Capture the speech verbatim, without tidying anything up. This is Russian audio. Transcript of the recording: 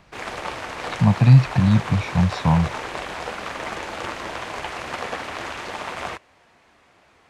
Смотреть клипы шансон.